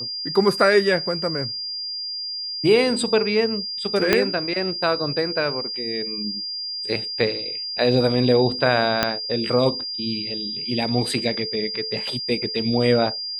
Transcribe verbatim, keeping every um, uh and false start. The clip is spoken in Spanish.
¿Y cómo está ella? Cuéntame. Bien, súper bien, súper bien ¿Sí? también. Estaba contenta porque mm, este, a ella también le gusta el rock y, el, y la música que te, que te agite, que te mueva.